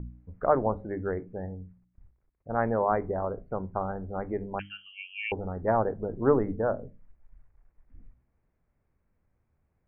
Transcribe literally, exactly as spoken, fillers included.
God wants to do great things. And I know I doubt it sometimes, and I get in my and I doubt it, but really He does.